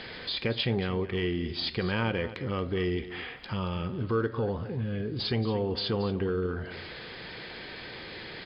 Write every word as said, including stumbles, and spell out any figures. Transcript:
sketching out a schematic of a uh, vertical uh, single cylinder